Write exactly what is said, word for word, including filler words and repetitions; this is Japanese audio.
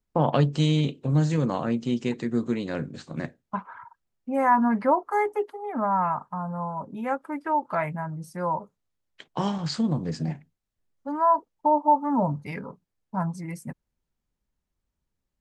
まあ、アイティー、同じような アイティー 系というくくりになるんですかね。あ、いえ、あの、業界的には、あの、医薬業界なんですよ。ああ、そうなんですね。その広報部門っていう感じですね。